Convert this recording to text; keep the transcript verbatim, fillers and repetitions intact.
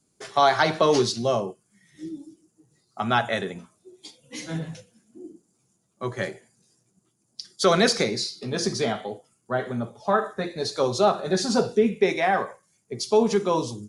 High hypo is low. I'm not editing. Okay. So in this case, in this example, right, when the part thickness goes up, and this is a big, big arrow, exposure goes